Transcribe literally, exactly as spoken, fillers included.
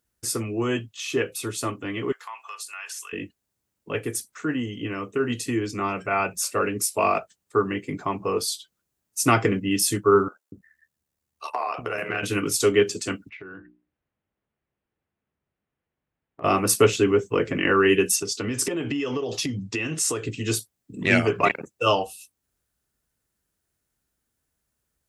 some wood chips or something, it would compost nicely. Like it's pretty, you know, thirty-two is not a bad starting spot for making compost. It's not going to be super hot, but I imagine it would still get to temperature. Um, especially with like an aerated system. It's going to be a little too dense, like if you just leave yeah, it by yeah. itself.